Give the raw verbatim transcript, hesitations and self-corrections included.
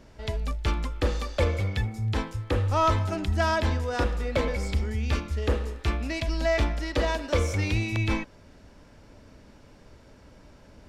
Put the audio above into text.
Oftentimes you have been mistreated, neglected, and deceived.